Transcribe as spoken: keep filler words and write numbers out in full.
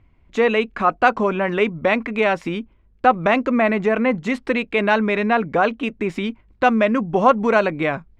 ਬੱਚੇ ਲਈ ਖਾਤਾ ਖੋਲ੍ਹਣ ਲਈ ਬੈਂਕ ਗਿਆ ਸੀ ਤਾਂ ਬੈਂਕ ਮੈਨੇਜਰ ਨੇ ਜਿਸ ਤਰੀਕੇ ਨਾਲ ਮੇਰੇ ਨਾਲ ਗੱਲ ਕੀਤੀ ਸੀ ਤਾਂ ਮੈਨੂੰ ਬਹੁਤ ਬੁਰਾ ਲੱਗਿਆ।